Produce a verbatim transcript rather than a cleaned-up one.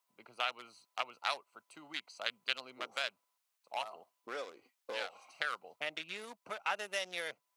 because I was I was out for two weeks. I didn't leave my bed. It's awful. Wow. Really? Oh. Yeah, it's terrible. And do you put, other than your